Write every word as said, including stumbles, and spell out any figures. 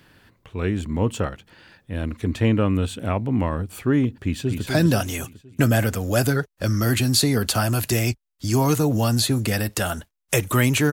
plays Mozart. And contained on this album are three pieces. Depend on you. No matter the weather, emergency, or time of day, you're the ones who get it done. At Grainger,